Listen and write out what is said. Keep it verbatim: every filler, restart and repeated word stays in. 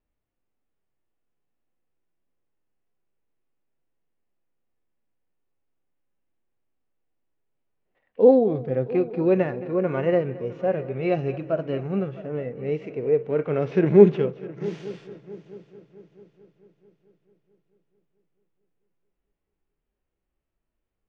Uh, pero qué, qué buena, qué buena manera de empezar. Que me digas de qué parte del mundo, ya me, me dice que voy a poder conocer mucho.